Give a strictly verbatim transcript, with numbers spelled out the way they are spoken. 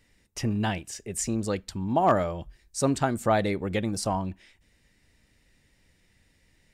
tonight. It seems like tomorrow, sometime Friday, we're getting the song.